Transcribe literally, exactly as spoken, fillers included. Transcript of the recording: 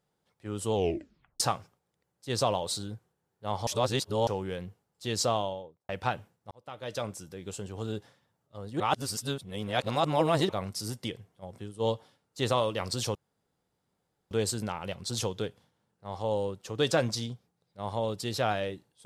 比如说场介绍老师，然后多少时间多球员介绍裁判，然后大概这样子的一个顺序，或者呃，因为拿这十支你你要讲到那些讲只是点哦，比如说介绍两支球队是哪两支球队，然后球队战绩，然后接下来